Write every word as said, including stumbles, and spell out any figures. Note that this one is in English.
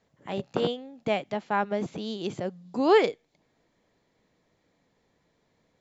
I think that the pharmacy is a good